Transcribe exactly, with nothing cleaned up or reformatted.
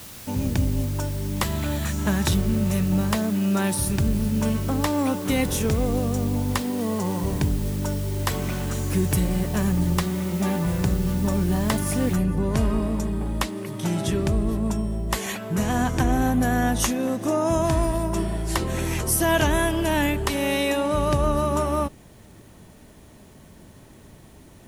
아직 내 맘 알 수는 없겠죠. 그대 아니라면 몰랐을 행복이죠. 나 안아주고 사랑할게요.